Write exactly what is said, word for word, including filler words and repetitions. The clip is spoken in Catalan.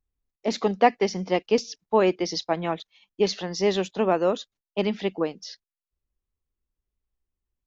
Els contactes entre aquests poetes espanyols i els francesos trobadors eren freqüents.